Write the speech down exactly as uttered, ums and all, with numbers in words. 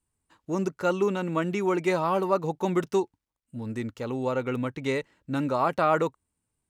ಒಂದ್ ಕಲ್ಲು ನನ್ ಮಂಡಿ ಒಳ್ಗೆ ಆಳವಾಗ್ ಹೊಕ್ಕೊಂಬಿಡ್ತು. ಮುಂದಿನ್ ಕೆಲ್ವು ವಾರಗಳ್ ಮಟ್ಗೆ ನಂಗ್ ಆಟ ಆಡೋಕ್